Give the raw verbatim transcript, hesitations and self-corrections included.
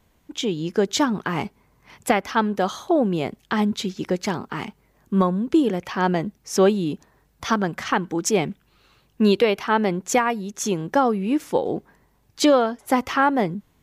置一个障碍，在他们的后面安置一个障碍，蒙蔽了他们，所以他们看不见。你对他们加以警告与否，这在他们